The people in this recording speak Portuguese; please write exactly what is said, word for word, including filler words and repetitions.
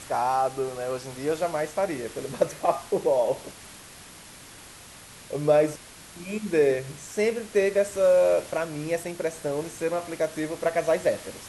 arriscado, né? Hoje em dia eu jamais faria pelo bate-papo U O L. Mas o Tinder sempre teve essa, pra mim, essa impressão de ser um aplicativo para casais héteros.